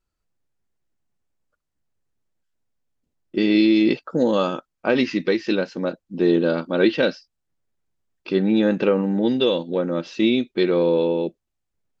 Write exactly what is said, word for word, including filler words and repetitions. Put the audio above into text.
Eh, es como a Alice y País de las, Ma- de las Maravillas, que el niño entra en un mundo, bueno, así, pero